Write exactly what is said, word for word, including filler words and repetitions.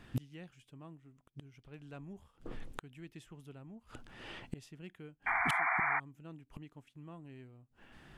Hier, justement, je, je parlais de l'amour, que Dieu était source de l'amour. Et c'est vrai que, en venant du premier confinement et, euh,